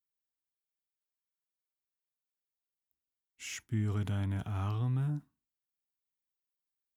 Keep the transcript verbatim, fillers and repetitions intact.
Spüre deine Arme,